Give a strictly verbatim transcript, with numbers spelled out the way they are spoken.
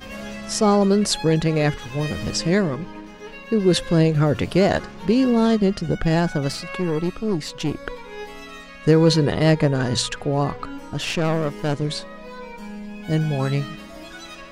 Solomon, sprinting after one of his harem, who was playing hard to get, beelined into the path of a security police jeep. There was an agonized squawk, a shower of feathers, and mourning.